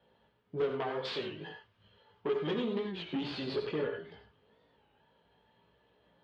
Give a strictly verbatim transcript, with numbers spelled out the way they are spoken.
The Miocene, with many new species appearing.